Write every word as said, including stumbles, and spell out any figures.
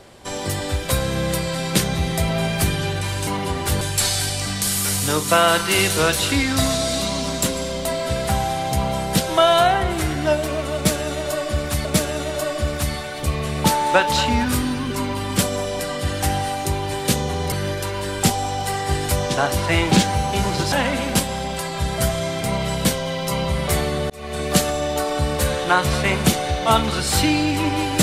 Nobody but you, my love, but you. Nothing is the same, nothing on the sea.